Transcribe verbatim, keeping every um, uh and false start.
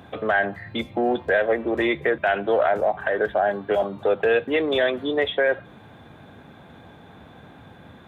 منفی بود در واقع دوره‌ای که صندوق الان خریدش انجام داده. یه میانگین شاید